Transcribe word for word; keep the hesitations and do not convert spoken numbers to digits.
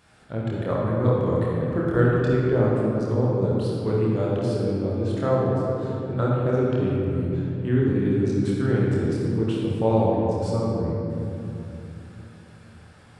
I took out my notebook and prepared to take down from his own lips what he had to say about his travels, and unhesitatingly he related his experiences, of which the following is a summary.